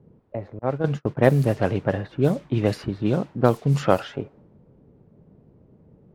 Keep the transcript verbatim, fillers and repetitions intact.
És l'òrgan suprem de deliberació i decisió del Consorci.